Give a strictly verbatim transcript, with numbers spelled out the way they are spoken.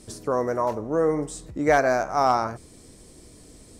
Just throw them in all the rooms. You gotta uh,